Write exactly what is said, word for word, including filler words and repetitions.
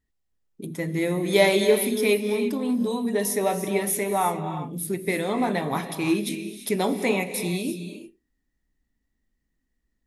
entendeu? E aí eu fiquei muito em dúvida se eu abria, sei lá, um, um fliperama, né, um arcade, que não tem aqui.